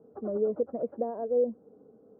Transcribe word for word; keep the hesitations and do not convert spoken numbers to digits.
Mayusip na isda ari.